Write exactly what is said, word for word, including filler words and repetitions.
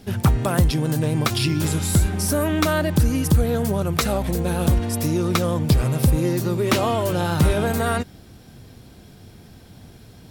I bind you in the name of Jesus. Somebody please pray on what I'm talking about. Still young, trying to figure it all out. Here and I